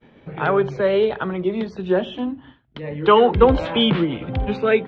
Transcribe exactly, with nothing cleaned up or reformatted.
I would say, I'm gonna give you a suggestion. Yeah, don't don't speed read. Just like